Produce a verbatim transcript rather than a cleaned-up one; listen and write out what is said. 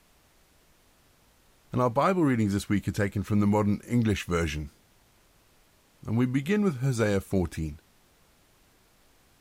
And our Bible readings this week are taken from the Modern English Version. And we begin with Hosea fourteen.